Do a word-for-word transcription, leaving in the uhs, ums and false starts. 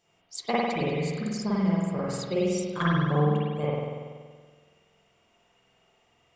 Spectators can sign up for a space on boat that